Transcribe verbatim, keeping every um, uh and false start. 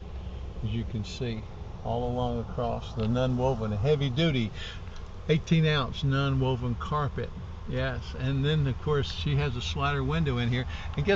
as you can see, all along across the non-woven, heavy duty eighteen ounce non-woven carpet. Yes, and then of course she has a slider window in here, and guess